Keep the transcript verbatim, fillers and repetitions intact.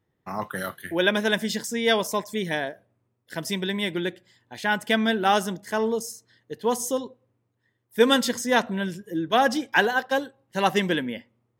آه اوكي اوكي ولا مثلا في شخصيه وصلت فيها خمسين بالمية يقول لك عشان تكمل لازم تخلص توصل ثمان شخصيات من الباجي على الاقل ثلاثين بالمية